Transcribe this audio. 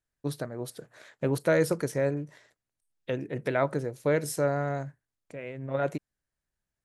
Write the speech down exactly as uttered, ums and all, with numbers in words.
gusta, me gusta. Me gusta eso que sea el, el, el pelado que se esfuerza, que no da